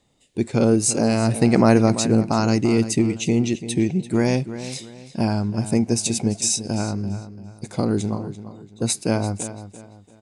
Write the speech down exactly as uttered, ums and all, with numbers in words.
because uh, I think it might have actually been a bad idea to change it to the grey. Um, I think this just makes um, the colours and all just uh,